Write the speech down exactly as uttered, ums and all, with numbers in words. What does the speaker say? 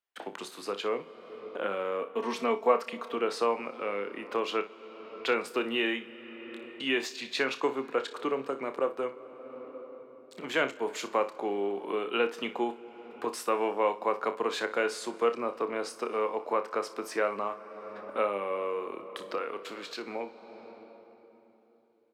po prostu zaciąłem. Różne okładki, które są i to, że często nie jest ci ciężko wybrać, którą tak naprawdę wziąć, bo w przypadku letników podstawowa okładka prosiaka jest super, natomiast okładka specjalna tutaj oczywiście mo-